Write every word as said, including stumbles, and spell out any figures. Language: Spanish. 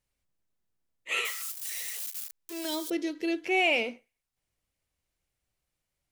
No, pues yo creo que